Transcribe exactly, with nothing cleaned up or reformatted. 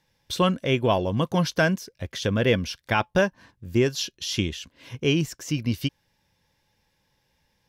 Y é igual a uma constante, a que chamaremos K, vezes X. É isso que significa